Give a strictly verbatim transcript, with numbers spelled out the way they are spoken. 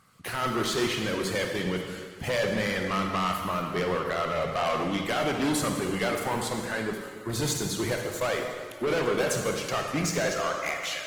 conversation that was happening with Padme and Mon Mothma and Bail Organa about, we got to do something, we got to form some kind of resistance, we have to fight. Whatever, that's a bunch of talk. These guys are action.